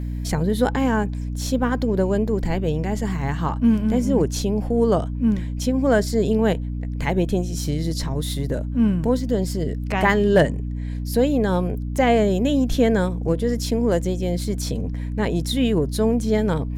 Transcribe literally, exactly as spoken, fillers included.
想着说哎呀七八度的温度台北应该是还好，嗯嗯，但是我轻忽了，嗯，轻忽了是因为台北天气其实是潮湿的，嗯，波士顿是干冷，所以呢在那一天呢我就是轻忽了这件事情，那以至于我中间呢